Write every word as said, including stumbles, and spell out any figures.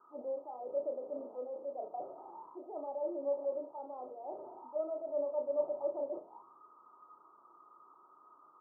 दूर से आए थे तो लेकिन डोनेट नहीं कर पाए क्योंकि हमारा हीमोग्लोबिन कम आ गया है। दोनों के दोनों का दोनों कुपोषण के